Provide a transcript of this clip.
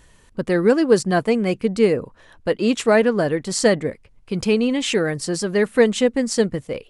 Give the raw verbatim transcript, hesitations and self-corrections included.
But there really was nothing they could do but each write a letter to Cedric, containing assurances of their friendship and sympathy.